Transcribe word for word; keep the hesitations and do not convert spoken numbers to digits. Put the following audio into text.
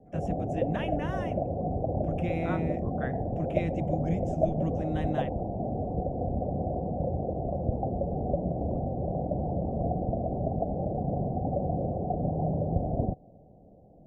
está sempre a dizer Nine Nine, porque é, ah, okay. porque é tipo o grito do Brooklyn Nine-Nine.